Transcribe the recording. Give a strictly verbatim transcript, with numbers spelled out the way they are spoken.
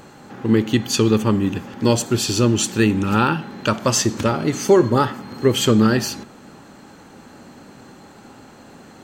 Como equipe de saúde da família, nós precisamos treinar, capacitar e formar profissionais